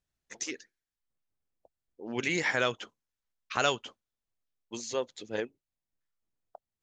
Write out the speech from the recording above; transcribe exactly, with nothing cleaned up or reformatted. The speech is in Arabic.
كتير. وليه حلاوته. حلاوته. بالظبط، فاهم.